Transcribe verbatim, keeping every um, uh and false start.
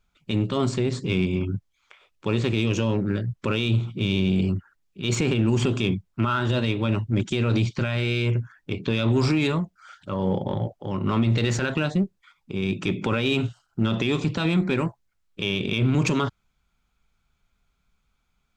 Entonces, eh, por eso que digo yo, la- por ahí, eh, ese es el uso que, más allá de, bueno, me quiero distraer, estoy aburrido o, o no me interesa la clase, eh, que por ahí, no te digo que está bien, pero eh, es mucho más